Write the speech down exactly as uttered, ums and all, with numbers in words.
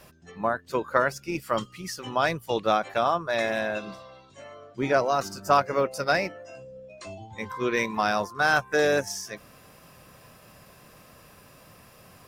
Mark Tokarski from peace of mindful dot com, and we got lots to talk about tonight, including Miles Mathis,